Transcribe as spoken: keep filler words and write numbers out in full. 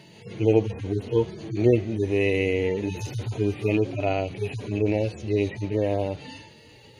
Luego, por supuesto, desde las soluciones para que las lunas lleguen siempre a,